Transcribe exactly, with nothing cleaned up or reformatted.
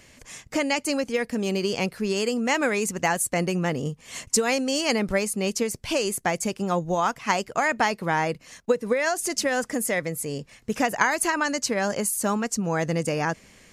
connecting with your community, and creating memories without spending money. Join me and embrace nature's pace by taking a walk, hike, or a bike ride with Rails to Trails Conservancy, because our time on the trail is so much more than a day out.